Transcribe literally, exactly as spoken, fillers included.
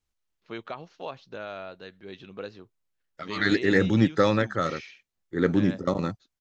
Foi o carro forte da, da B Y D no Brasil. Agora Veio ele, ele é ele e o bonitão, né, cara? Cirrus. Ele é É. bonitão, né?